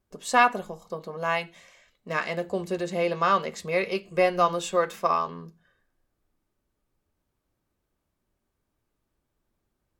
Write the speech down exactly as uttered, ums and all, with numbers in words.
op zaterdagochtend online. Nou, en dan komt er dus helemaal niks meer. Ik ben dan een soort van...